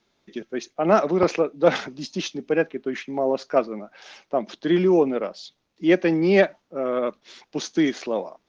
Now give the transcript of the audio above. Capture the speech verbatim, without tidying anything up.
То есть она выросла до десятичной порядка, это очень мало сказано, там в триллионы раз. И это не э, пустые слова.